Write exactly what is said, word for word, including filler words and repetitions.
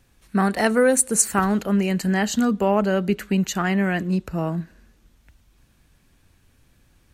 Mount Everest is found on the international border between China and Nepal.